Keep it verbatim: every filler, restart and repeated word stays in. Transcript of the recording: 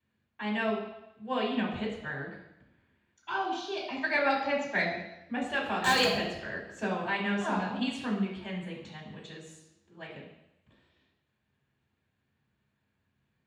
I know well, you know, Pittsburgh. Oh, shit, I forgot about Pittsburgh. My stepfather's Oh, from yeah. Pittsburgh, so I know some of Aw. he's from New Kensington, which is like a